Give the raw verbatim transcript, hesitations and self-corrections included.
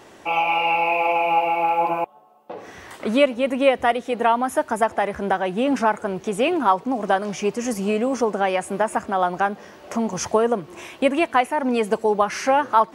Ер едіге тарихи драмасы қазақ тарихындағы ең жарқын кезең Алтын Орданың жеті жүз елу жылдығы аясында сахналанған тұңғыш қойылым. Едіге қайсар мінезді қолбасшы